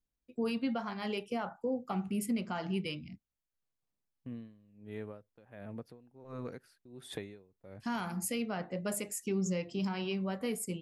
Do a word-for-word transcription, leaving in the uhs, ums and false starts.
कोई भी बहाना लेके आपको कंपनी से निकाल ही देंगे। हम्म, ये बात तो है, बस उनको एक्सक्यूज चाहिए होता है। हाँ सही बात है, बस एक्सक्यूज है कि हाँ ये हुआ था इसीलिए।